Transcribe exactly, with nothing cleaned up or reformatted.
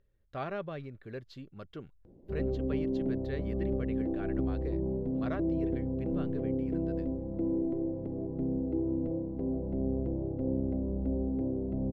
தாராபாயின் கிளர்ச்சி மற்றும் பிரெஞ்சு பயிற்சி பெற்ற எதிரி படைகள் காரணமாக மராத்தியர்கள் பின்வாங்க வேண்டியிருந்தது.